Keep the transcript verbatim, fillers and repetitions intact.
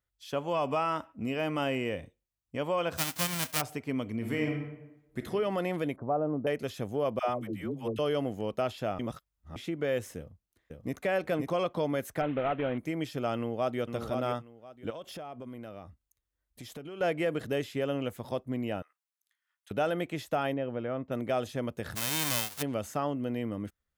שבוע הבא נראה מה יהיה. יבואו לכאן כל מיני פלסטיקים מגניבים. פיתחו יומנים ונקבע לנו דייט לשבוע הבא, בדיוק באותו יום ובאותה שעה. חמישי בעשר. נתקהל כאן כל הקומץ, כאן ברדיו האינטימי שלנו, רדיו תחנה, לעוד שעה במנהרה. תשתדלו להגיע בכדי שיהיה לנו לפחות מניין. תודה למיקי שטיינר וליונתן גל, שם הטכנאים, האורחים והסאונדמנים.